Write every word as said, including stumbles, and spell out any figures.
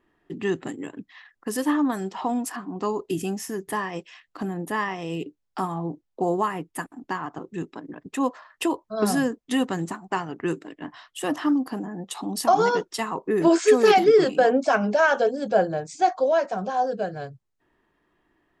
日本人，可是他们通常都已经是在可能在呃国外长大的日本人，就就不是日本长大的日本人，嗯、所以他们可能从小那个教育、哦、不是在日本长大的日本人，是在国外长大的日本人。